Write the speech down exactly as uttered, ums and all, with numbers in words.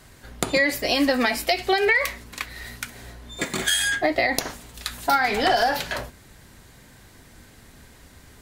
Here's the end of my stick blender. Right there. Sorry, look.